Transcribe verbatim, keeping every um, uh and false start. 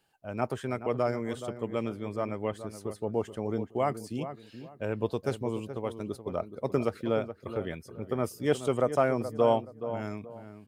Na to się nakładają jeszcze problemy związane właśnie ze słabością rynku akcji, bo to też może rzutować na gospodarkę. O tym za chwilę trochę więcej. Natomiast jeszcze wracając do